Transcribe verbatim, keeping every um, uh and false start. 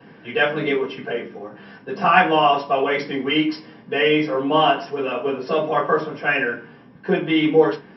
You definitely get what you paid for. The time lost by wasting weeks, days, or months with a with a subpar personal trainer could be more.